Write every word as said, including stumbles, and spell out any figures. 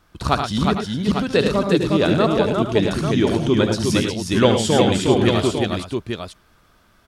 Tracking, tracking qui peut être intégré à n'importe quel trieur automatisé, l'ensemble des opérations.